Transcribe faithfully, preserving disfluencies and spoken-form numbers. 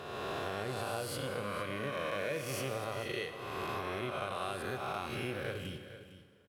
ایسی کمپنی نے ایسی تیر پروازیں تعمیر کر دی